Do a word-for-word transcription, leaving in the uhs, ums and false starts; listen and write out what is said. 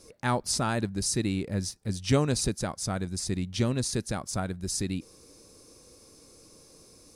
outside of the city, as, as Jonah sits outside of the city, Jonah sits outside of the city